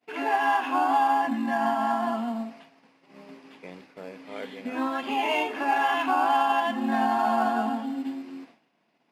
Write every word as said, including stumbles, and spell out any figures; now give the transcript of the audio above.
Cry hard enough. Can't cry hard enough. No, I can't cry hard enough.